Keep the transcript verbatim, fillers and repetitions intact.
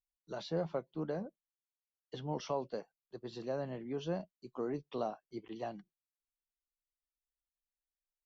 La seva factura és molt solta, de pinzellada nerviosa i colorit clar i brillant.